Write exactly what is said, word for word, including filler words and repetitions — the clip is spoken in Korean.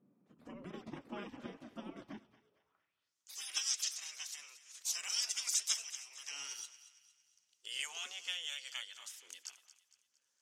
이원익의 얘기가 이렇습니다.